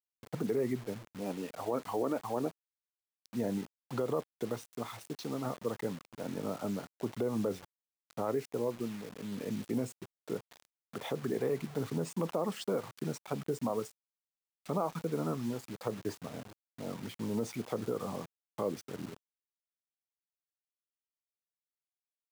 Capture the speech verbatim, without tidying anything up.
بحب القرايه جدا يعني. هو هو انا هو انا يعني جربت بس ما حسيتش ان انا هقدر اكمل يعني. انا انا كنت دايما بزهق. عرفت برضه ان ان, إن في ناس بت بتحب القرايه جدا، في ناس ما بتعرفش تقرا، في ناس بتحب تسمع بس. فانا اعتقد ان انا من الناس اللي بتحب تسمع يعني، مش من الناس اللي بتحب تقرا خالص تقريبا.